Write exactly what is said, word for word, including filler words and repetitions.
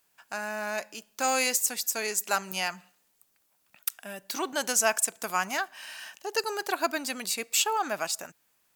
I to jest coś, co jest dla mnie trudne do zaakceptowania, dlatego my trochę będziemy dzisiaj przełamywać ten